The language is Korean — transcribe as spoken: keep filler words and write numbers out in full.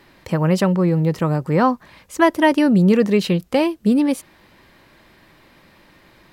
백 원의 정보 이용료 들어가고요. 스마트 라디오 미니로 들으실 때 미니 메시지